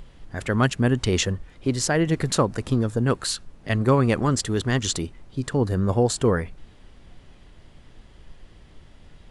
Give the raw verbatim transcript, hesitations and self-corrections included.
After much meditation, he decided to consult the King of the Knooks, and going at once to his Majesty, he told him the whole story.